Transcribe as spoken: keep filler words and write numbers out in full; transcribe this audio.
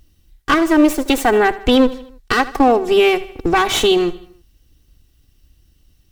Ale zamyslite sa nad tým, ako vie vašim